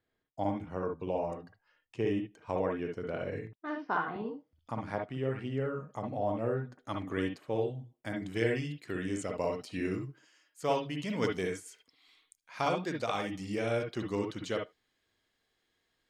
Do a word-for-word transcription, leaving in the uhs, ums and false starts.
on her blog. Kate, how are you today? I'm fine. I'm happy you're here. I'm honored, I'm grateful, and very curious about you. So I'll begin with this. How did the idea to go to Japan